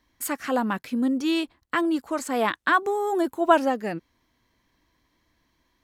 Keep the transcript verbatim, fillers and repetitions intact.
आसा खालामाखैमोन दि आंनि खरसाया आबुङै कभार जागोन।